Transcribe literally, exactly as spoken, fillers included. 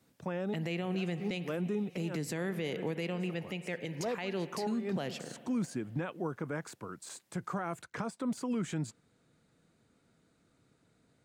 planning, and they don't even think they deserve it, or they don't even think they're entitled to pleasure. Exclusive network of experts to craft custom solutions